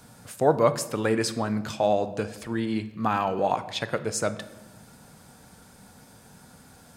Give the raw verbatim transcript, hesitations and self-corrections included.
four books, the latest one called The Three Mile Walk. Check out the sub